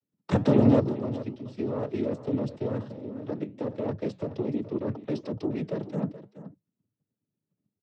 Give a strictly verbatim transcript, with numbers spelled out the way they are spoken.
Kataluniako konstituzioa idazten ostean, errealitateak estatu egiturak estatu bitartean.